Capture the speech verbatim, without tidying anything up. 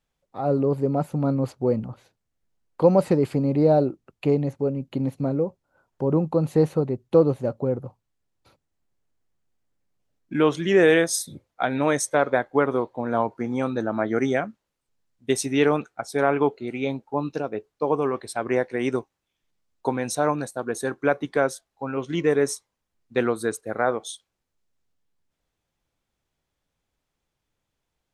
a los demás humanos buenos. ¿Cómo se definiría el- quién es bueno y quién es malo? Por un consenso de todos de acuerdo. Los líderes, al no estar de acuerdo con la opinión de la mayoría, decidieron hacer algo que iría en contra de todo lo que se habría creído. Comenzaron a establecer pláticas con los líderes de los desterrados.